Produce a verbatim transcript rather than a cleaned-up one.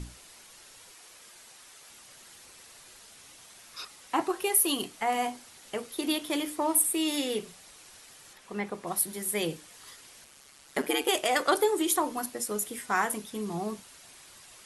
É porque assim, é, eu queria que ele fosse. Como é que eu posso dizer? Eu queria que. Eu, eu tenho visto algumas pessoas que fazem, que montam.